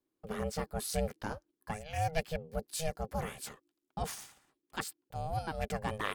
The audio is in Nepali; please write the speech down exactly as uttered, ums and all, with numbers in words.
भान्साको सिङ्क त कहिलेदेखि बुच्चिएको पो रहेछ। उफ, कस्तो नमिठो गन्ध।